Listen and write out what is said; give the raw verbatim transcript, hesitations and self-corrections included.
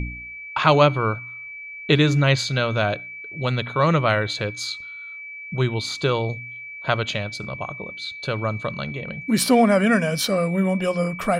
However, it is nice to know that when the coronavirus hits, we will still have a chance in the apocalypse to run Frontline Gaming. We still won't have internet, so we won't be able to cry